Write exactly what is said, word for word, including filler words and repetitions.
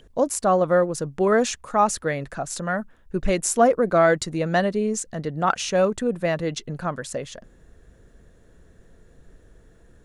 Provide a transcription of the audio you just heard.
Old Stolliver was a boorish, cross-grained customer who paid slight regard to the amenities and did not show to advantage in conversation.